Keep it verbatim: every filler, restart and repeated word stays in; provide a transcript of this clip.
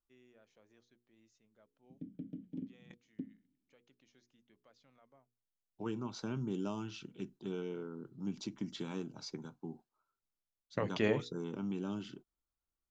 à choisir ce pays, Singapour, ou bien tu, tu as quelque chose qui te passionne là-bas? Oui, non, c'est un mélange et- euh, multiculturel à Singapour. Singapour, Ok. c'est un mélange.